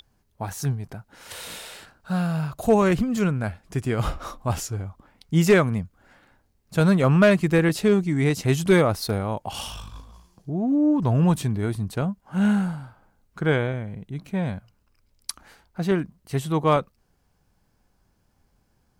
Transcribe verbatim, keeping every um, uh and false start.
왔습니다. 아, 코어에 힘주는 날 드디어 왔어요. 이재영님, 저는 연말 기대를 채우기 위해 제주도에 왔어요. 아, 오, 너무 멋진데요 진짜. 아, 그래, 이렇게 사실 제주도가